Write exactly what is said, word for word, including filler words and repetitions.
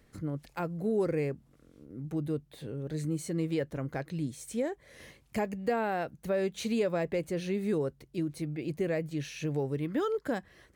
а горы будут разнесены ветром, как листья. Когда твое чрево опять оживет, и, у тебя, и ты родишь живого ребенка,